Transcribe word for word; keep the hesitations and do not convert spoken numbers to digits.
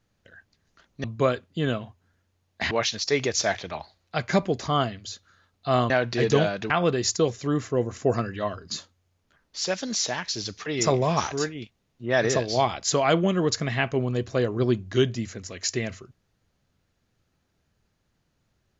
But, you know, Washington State gets sacked at all? A couple times. Um, now, did, I don't, uh, did Halladay still threw for over four hundred yards. Seven sacks is a pretty. It's a lot. Pretty, yeah, it it's is. It's a lot. So I wonder what's going to happen when they play a really good defense like Stanford.